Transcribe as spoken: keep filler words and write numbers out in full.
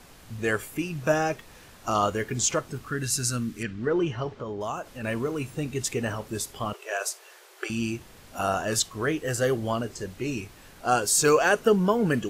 their feedback, uh, their constructive criticism. It really helped a lot, and I really think it's going to help this podcast be uh, as great as I want it to be. Uh, so at the moment,